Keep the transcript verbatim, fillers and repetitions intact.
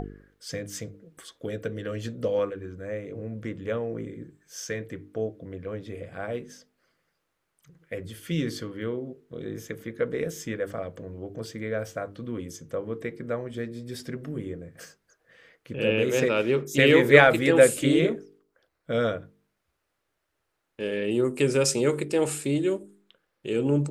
cento e cinquenta milhões de dólares, né? um bilhão e cento e pouco milhões de reais. É difícil, viu? E você fica bem assim, né? Falar, pô, não vou conseguir gastar tudo isso, então vou ter que dar um jeito de distribuir, né? Que também é verdade. Você viver eu, eu a vida aqui... Filho, ah. é, e eu quer dizer assim, eu que tenho filho, eu não